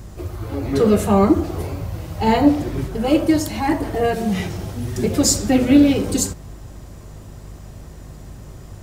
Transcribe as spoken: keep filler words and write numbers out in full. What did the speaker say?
to the farm, and they just had, um, it was, they really just